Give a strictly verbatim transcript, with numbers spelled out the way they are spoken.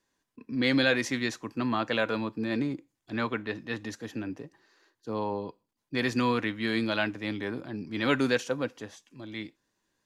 మేమెలా receive చేసుకుంటున్నాం, మాకెలా అర్థమవుతుంది అని అనే ఒక జస్ట్ జస్ట్ డిస్కషన్ అంతే. So there is no reviewing అలాంటిది ఏం లేదు. And we never do that stuff. But just మళ్ళీ